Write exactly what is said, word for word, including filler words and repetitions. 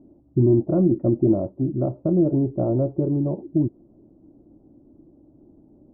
In entrambi i campionati la Salernitana terminò ultima.